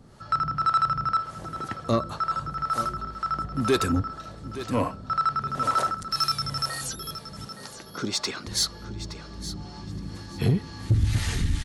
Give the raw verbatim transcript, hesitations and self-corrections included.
あ、出ても出ても。ああ、クリスティアンです。クリスティアンです。え？